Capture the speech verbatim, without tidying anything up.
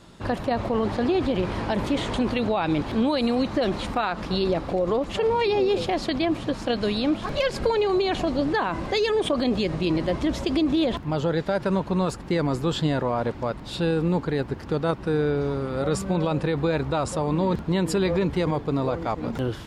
Că ar fi acolo înțelegere, ar fi și între oameni. Noi ne uităm ce fac ei acolo și noi aici să vedem și străduim. El spune un mie și da, dar el nu s-a gândit bine, dar trebuie să te gândești. Majoritatea nu cunosc tema, se duc în eroare, poate. Și nu cred, câteodată răspund la întrebări da sau nu, neînțelegând tema până la capăt.